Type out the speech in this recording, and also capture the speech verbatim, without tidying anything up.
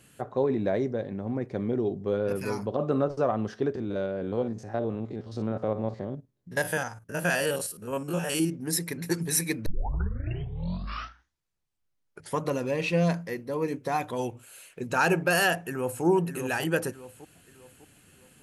قوي للعيبه ان هم يكملوا ب- ب- دافع بغض النظر عن مشكله ال- اللي هو الانسحاب، وان ممكن يخسر منها ثلاث نقط كمان. دافع دافع ايه اصلا؟ ده ممدوح عيد مسك ال- مسك الد- اتفضل يا باشا الدوري بتاعك اهو. انت عارف بقى المفروض اللعيبه